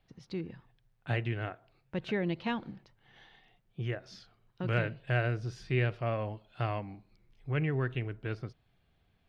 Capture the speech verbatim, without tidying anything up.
do you? I do not. But you're an accountant. Yes. Okay. But as a C F O, um, when you're working with business,